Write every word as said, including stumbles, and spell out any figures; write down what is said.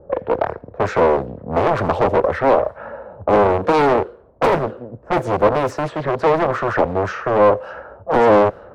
对吧？就是没有什么后悔的事儿。嗯，但自己的内心需求究竟是什么？是，呃。